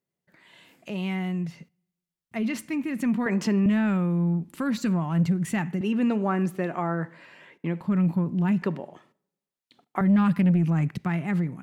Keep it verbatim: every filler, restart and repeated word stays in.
And I just think that it's important to know, first of all, and to accept that even the ones that are, you know, quote unquote, likable are not going to be liked by everyone.